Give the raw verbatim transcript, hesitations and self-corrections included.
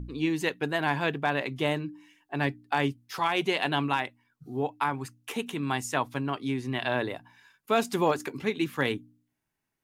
use it, but then I heard about it again and I, I tried it and I'm like, what? I was kicking myself for not using it earlier. First of all, it's completely free.